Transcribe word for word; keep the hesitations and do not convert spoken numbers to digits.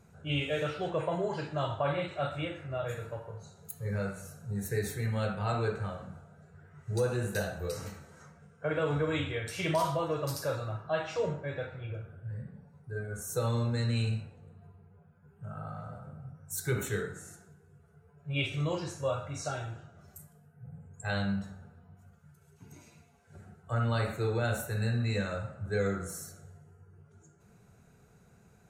И эта шлока поможет нам понять ответ на этот вопрос. Because you say Srimad Bhagavatam, what is that book? Когда вы говорите, в Шримад Бхагаватам сказано, о чем эта книга? There are so many uh, scriptures. Есть множество писаний. And unlike the West, in India, there's